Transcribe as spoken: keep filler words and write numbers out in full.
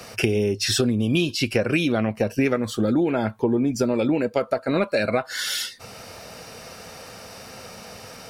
che ci sono i nemici che arrivano, che arrivano sulla Luna, colonizzano la Luna e poi attaccano la Terra.